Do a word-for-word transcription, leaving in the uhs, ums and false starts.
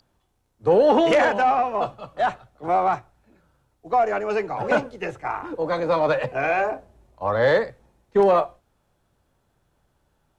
どうも。いやどうも。いやこんばんは。おかわりありませんか。お元気ですか。おかげさまで。えー、あれ今日は